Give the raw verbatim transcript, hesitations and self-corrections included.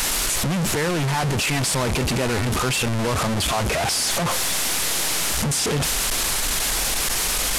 we barely had the chance to like get together in person and work on this podcast. So it's, it's